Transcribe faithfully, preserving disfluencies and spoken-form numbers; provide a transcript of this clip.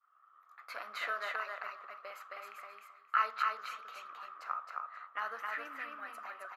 To ensure that I get the best place, I chose He Came on top. Now the three main ones I looked